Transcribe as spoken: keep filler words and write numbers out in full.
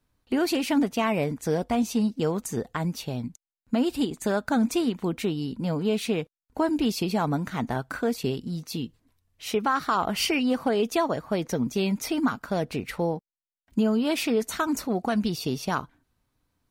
留学生的家人则担心游子安全，媒体则更进一步质疑纽约市关闭学校门槛的科学依据。十八号，市议会教委会总监崔马克指出，纽约市仓促关闭学校